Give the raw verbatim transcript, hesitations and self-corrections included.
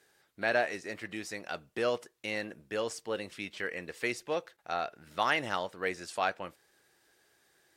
Meta is introducing a built-in bill splitting feature into Facebook. Uh, Vine Health raises five point five